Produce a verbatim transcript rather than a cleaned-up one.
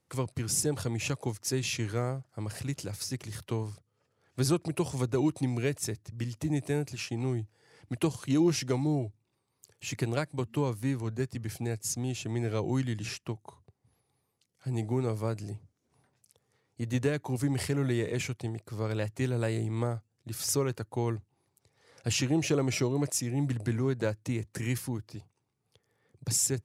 כבר פרסם חמישה קובצי שירה המחליט להפסיק לכתוב. וזאת מתוך ודאות נמרצת, בלתי ניתנת לשינוי, מתוך ייאוש גמור, שכן רק באותו אביב הודיתי בפני עצמי שמין ראוי לי לשתוק. הניגון עבד לי. ידידיי הקרובים החלו לייאש אותי מכבר, להטיל עליי אימה, לפסול את הכל. השירים של המשוררים הצעירים בלבלו את דעתי, הטריפו אותי. בסתר